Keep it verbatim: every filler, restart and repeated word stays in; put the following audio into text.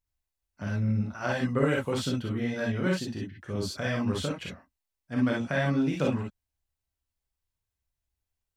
And I'm very accustomed to being in a university because I am researcher. I'm a, I am a little